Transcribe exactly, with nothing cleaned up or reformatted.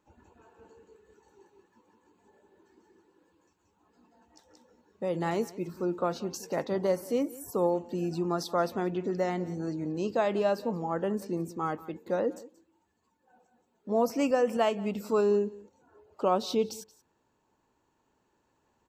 Very nice, beautiful crochet scattered essays. So please, you must watch my video till the end. These are unique ideas for modern, slim, smart fit girls. Mostly girls like beautiful crochets